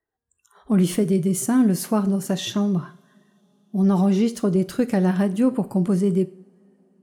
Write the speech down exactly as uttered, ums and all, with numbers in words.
On lui fait des dessins le soir dans sa chambre. On enregistre des trucs à la radio pour composer des